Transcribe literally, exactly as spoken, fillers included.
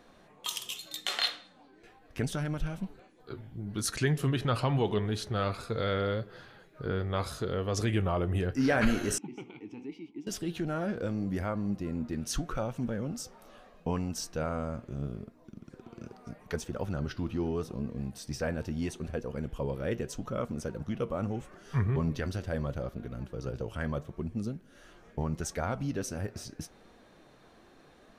Kennst du Heimathafen? Es klingt für mich nach Hamburg und nicht nach, äh, nach äh, was Regionalem hier. Ja, nee, es, es, tatsächlich ist es regional. Ähm, wir haben den, den Zughafen bei uns und da äh, ganz viele Aufnahmestudios und, und Designateliers und halt auch eine Brauerei. Der Zughafen ist halt am Güterbahnhof mhm. und die haben es halt Heimathafen genannt, weil sie halt auch Heimat verbunden sind. Und das Gabi, das ist, ist